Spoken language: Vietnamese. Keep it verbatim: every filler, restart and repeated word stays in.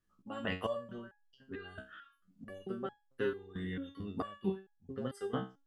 ba mẹ con thôi. Bởi vì là bố tôi mất từ hồi tôi ba tuổi, bố tôi mất sớm lắm.